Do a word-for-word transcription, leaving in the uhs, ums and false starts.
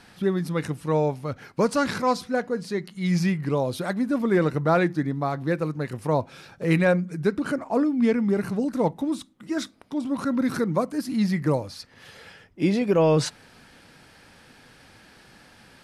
twee mense my gevra, wat is daai grasplek, wat sê ek, easy grass, so ek weet nie of hulle hulle gebel het toe nie, maar ek weet hulle het my gevra, en um, dit begin al hoe meer en meer gewild raak, kom ons, eers, kom ons begin by die begin, wat is easy grass? Easy grass